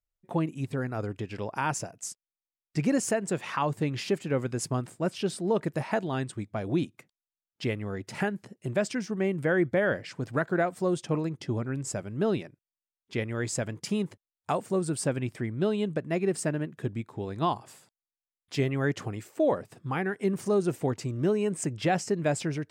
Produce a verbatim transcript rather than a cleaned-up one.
Bitcoin, Ether, and other digital assets. To get a sense of how things shifted over this month, let's just look at the headlines week by week. January tenth, investors remained very bearish, with record outflows totaling two hundred seven million dollars. January seventeenth, outflows of seventy-three million dollars, but negative sentiment could be cooling off. January twenty-fourth, minor inflows of fourteen million dollars suggest investors are